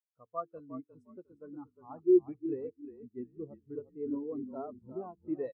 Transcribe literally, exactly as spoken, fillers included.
ಕಪಾಟಲ್ಲಿ ಪುಸ್ತಕಗಳನ್ನ ಹಾಗೆ ಬಿಟ್ರೆ ಗೆದ್ದು ಹತ್ಬಿಡುತ್ತೇನೋ ಅಂತ ಭಯ ಆಗ್ತಿದೆ.